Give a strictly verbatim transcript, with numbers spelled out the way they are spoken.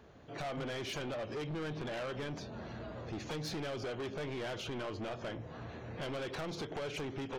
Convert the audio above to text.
Combination of ignorant and arrogant. He thinks he knows everything. He actually knows nothing. And when it comes to questioning people